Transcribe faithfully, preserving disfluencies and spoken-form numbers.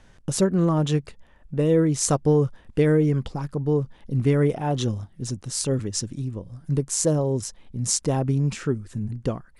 A certain logic, very supple, very implacable, and very agile, is at the service of evil, and excels in stabbing truth in the dark.